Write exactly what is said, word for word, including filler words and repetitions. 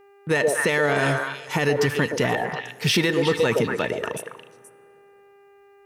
that Sarah had a different dad because she didn't look like anybody else.